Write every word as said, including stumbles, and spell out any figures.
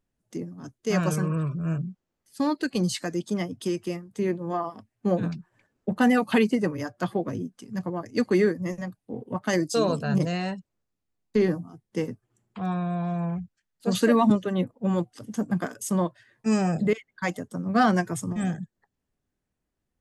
っていうのがあって、やっぱその、うんうんうん、その時にしかできない経験っていうのは、もうお金を借りてでもやった方がいいっていう、なんかまあよく言うよね。なんかこう、若いうちに、ね。そうだね。っていうのがあって、あそ, それは本当に思った。なんかその、うん、例で書いてあったのが、なんかその、うん